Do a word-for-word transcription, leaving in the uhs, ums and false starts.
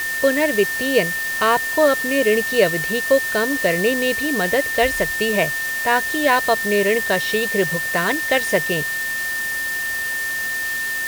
पुनर्वित्तीयन आपको अपने ऋण की अवधि को कम करने में भी मदद कर सकती है, ताकि आप अपने ऋण का शीघ्र भुगतान कर सकें।